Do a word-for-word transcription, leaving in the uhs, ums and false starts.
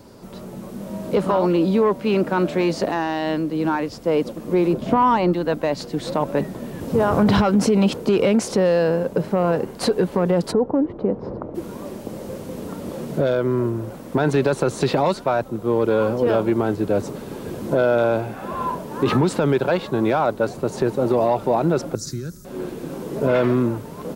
If only European countries and the United States would really try and do their best to stop it. Ja, und haben Sie nicht die Ängste vor, vor der Zukunft jetzt? Ähm, meinen Sie, dass das sich ausweiten würde, oder ja. Wie meinen Sie das? Äh, ich muss damit rechnen, ja, dass das jetzt also auch woanders passiert. Ähm,